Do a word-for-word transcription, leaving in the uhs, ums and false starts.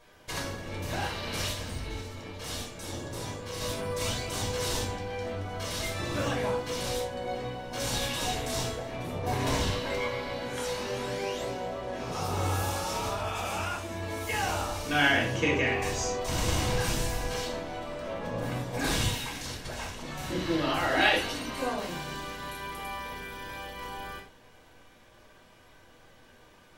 Alright, kick ass. Alright.